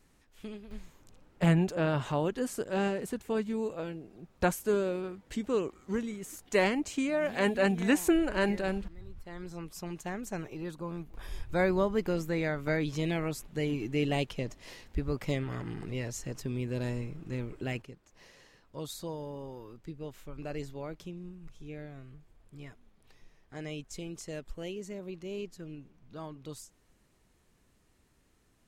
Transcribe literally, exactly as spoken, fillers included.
And uh, how it is, uh, is it for you? Uh, does the people really stand here and, and yeah. listen? And, yeah. and many times, um, sometimes, and it is going very well because they are very generous. They they like it. People came, um, yeah, said to me that I they like it. Also, people from that is working here, and yeah, and I change the place every day to no those.